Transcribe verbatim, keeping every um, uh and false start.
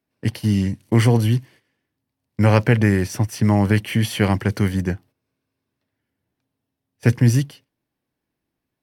et qui, aujourd'hui, me rappelle des sentiments vécus sur un plateau vide. Cette musique,